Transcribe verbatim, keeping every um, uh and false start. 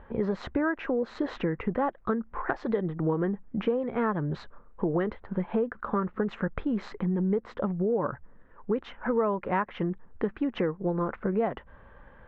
is a spiritual sister to that unprecedented woman, Jane Addams, who went to the Hague Conference for Peace in the midst of war, which heroic action the future will not forget.